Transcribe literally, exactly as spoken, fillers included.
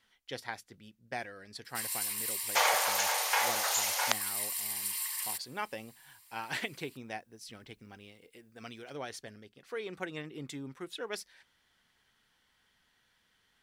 just has to be better. And so trying to find a middle place between what it costs now and costing nothing, uh, and taking that, that's, you know, taking the money, the money you would otherwise spend and making it free and putting it into improved service.